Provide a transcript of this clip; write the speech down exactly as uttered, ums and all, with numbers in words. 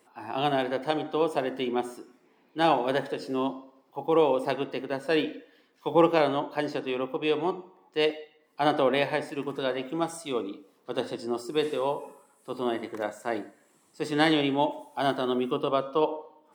あがなわれた民とされています。なお、私たちの心を探ってくださり、心からの感謝と喜びを持ってあなたを礼拝することができますように、私たちのすべてを整えてください。そして何よりもあなたの御言葉と